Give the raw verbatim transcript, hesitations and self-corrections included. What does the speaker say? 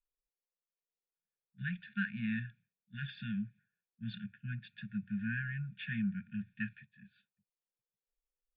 Later that year, Lassault was appointed to the Bavarian Chamber of Deputies.